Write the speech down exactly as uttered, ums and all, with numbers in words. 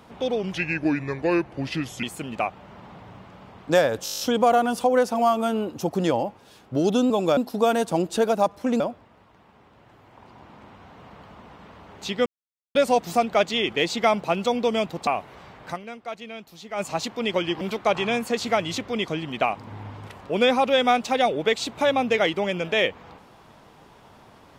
속도로 움직이고 있는 걸 보실 수 있습니다. 네, 출발하는 서울의 상황은 좋군요. 모든 공간 구간의 정체가 다 풀리나요? 지금 서울에서 부산까지 네 시간 반 정도면 도착. 강남까지는 두 시간 사십 분이 걸리고 공주까지는 세 시간 이십 분이 걸립니다. 오늘 하루에만 차량 오백십팔만 대가 이동했는데